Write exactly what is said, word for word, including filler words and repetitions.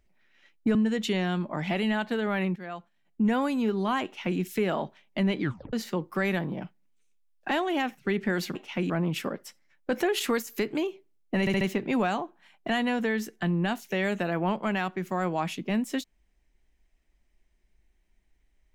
You'll to the gym or heading out to the running trail, knowing you like how you feel and that your clothes feel great on you. I only have three pairs of running shorts, but those shorts fit me and they, they fit me well. And I know there's enough there that I won't run out before I wash again. So